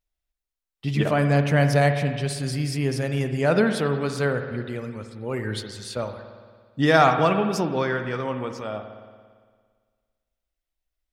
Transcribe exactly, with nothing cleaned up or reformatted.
Did you yeah. find that transaction just as easy as any of the others, or was there, you're dealing with lawyers as a seller? Yeah, one of them was a lawyer. The other one was a,